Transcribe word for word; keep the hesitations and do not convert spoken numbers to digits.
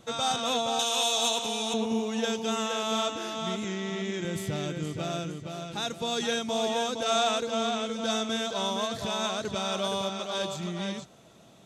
بلا بوی غم میرسد بر حرفای مادر اون دم آخر برام عجیب